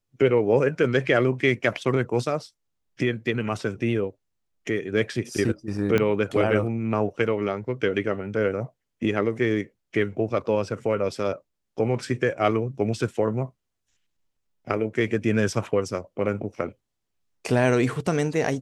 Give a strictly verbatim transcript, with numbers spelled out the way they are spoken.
pero vos entendés que algo que, que absorbe cosas tiene, tiene más sentido que de Sí, existir, sí, sí, pero después ves claro. un agujero blanco, teóricamente, ¿verdad? Y es algo que, que empuja todo hacia afuera, o sea, ¿cómo existe algo, cómo se forma algo que, que tiene esa fuerza para empujar? Claro, y justamente hay